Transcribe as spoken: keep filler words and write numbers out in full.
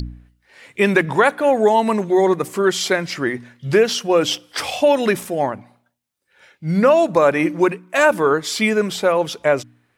In the Greco-Roman world of the first century, this was totally foreign. Nobody would ever see themselves as